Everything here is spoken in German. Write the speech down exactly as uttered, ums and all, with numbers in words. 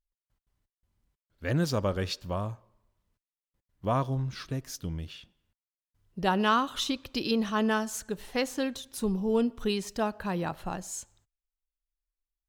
Wenn es aber recht war, warum schlägst du mich? Danach schickte ihn Hannas gefesselt zum Hohenpriester Kajaphas.